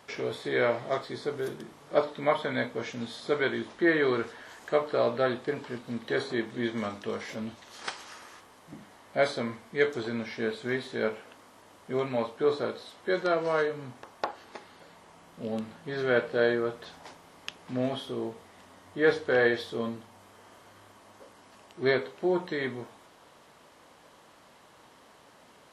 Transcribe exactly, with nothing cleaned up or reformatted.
Šos jā, akcijas atkrituma apsaimniekošanas sabiedrības Piejūra kapitāla daļu pirmkrituma tiesību izmantošanu. Esam iepazinušies visi ar Jūrmalas pilsētas piedāvājumu un izvērtējot mūsu iespējas un lietu būtību,